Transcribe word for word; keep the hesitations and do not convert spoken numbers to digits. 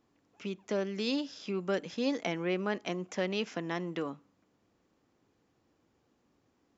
Peter Lee Hubert Hill and Raymond Anthony Fernando